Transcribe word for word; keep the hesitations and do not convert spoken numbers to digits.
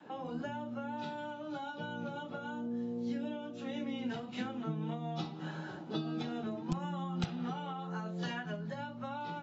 Oh lover, lover, lover, you don't treat me no kind no more.